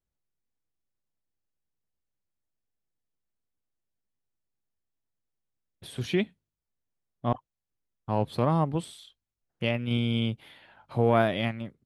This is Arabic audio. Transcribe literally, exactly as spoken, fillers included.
السوشي. اه. هو بصراحة بص، يعني هو يعني